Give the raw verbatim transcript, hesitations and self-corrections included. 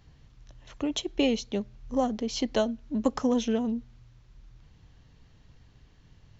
включи песню лада седан баклажан